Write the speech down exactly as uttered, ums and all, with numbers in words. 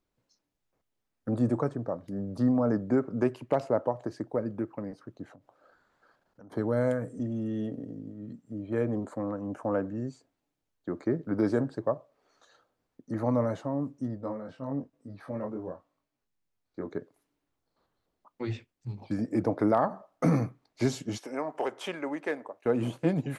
Elle me dit, de quoi tu me parles? Je lui dis, dis-moi les deux, dès qu'ils passent la porte, c'est quoi les deux premiers trucs qu'ils font? Elle me fait, ouais, ils, ils viennent, ils me font, ils me font la bise. Je dis, ok. Le deuxième, c'est quoi? Ils vont dans la chambre, ils, dans la chambre, ils font leur devoir. Je dis, ok. Oui. Je dis, et donc là, juste, justement pour être chill le week-end, quoi. Tu vois, ils viennent, ils